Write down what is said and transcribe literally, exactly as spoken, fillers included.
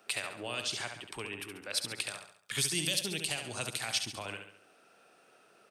account, why aren't you happy to put it into an investment account? Because the investment account will have a cash component.